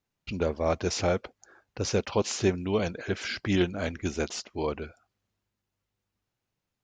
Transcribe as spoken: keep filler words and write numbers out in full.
Überraschender war deshalb, dass er trotzdem nur in elf Spielen eingesetzt wurde.